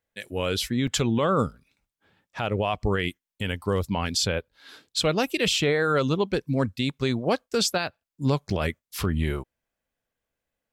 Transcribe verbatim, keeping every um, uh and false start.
it was for you to learn how to operate in a growth mindset. So I'd like you to share a little bit more deeply, what does that look like for you?